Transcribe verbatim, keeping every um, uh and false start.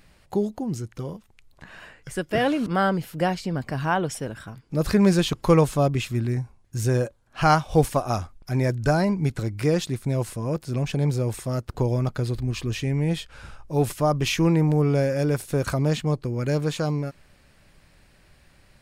קורקום זה טוב. ספר לי מה המפגש עם הקהל עושה לך. נתחיל מזה שכל הופעה בשבילי זה ההופעה. אני עדיין מתרגש לפני הופעות, זה לא משנה אם זה הופעת קורונה כזאת מול שלושים איש, או הופעה בשוני מול אלף וחמש מאות או whatever שם.